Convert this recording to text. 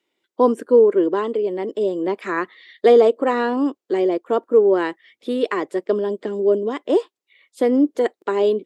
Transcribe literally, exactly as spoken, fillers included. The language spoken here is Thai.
โฮมสกูลหรือบ้านเรียนนั่นเองนะคะหลายๆครั้งหลายๆครอบครัวที่อาจจะกำลังกังวลว่าเอ๊ะฉันจะไป